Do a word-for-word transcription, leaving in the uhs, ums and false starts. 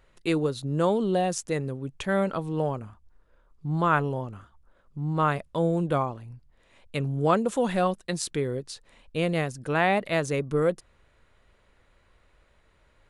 It was no less than the return of Lorna, my Lorna, my own darling, in wonderful health and spirits, and as glad as a bird.